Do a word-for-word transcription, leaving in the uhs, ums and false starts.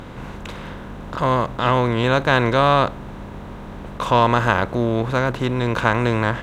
เขาเอาอย่างนี้แล้วกันก็คอมาหากูสักอาทิตย์หนึ่งครั้งหนึ่งนะ